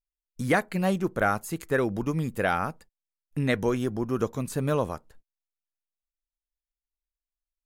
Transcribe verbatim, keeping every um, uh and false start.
Jak najdu práci, kterou budu mít rád, nebo ji budu dokonce milovat?